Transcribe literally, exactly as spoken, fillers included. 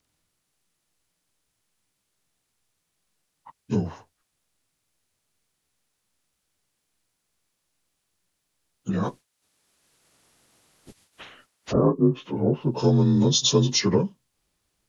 So, ja. Er ist rausgekommen neunzehnhundertzweiundsiebzig, oder?